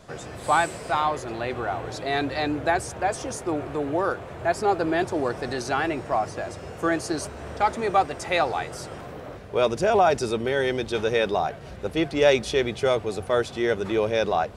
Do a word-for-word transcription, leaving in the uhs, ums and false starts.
five thousand labor hours, and, and that's, that's just the, the work. That's not the mental work, the designing process. For instance, talk to me about the taillights. Well, the taillights is a mirror image of the headlight. The fifty-eight Chevy truck was the first year of the dual headlight.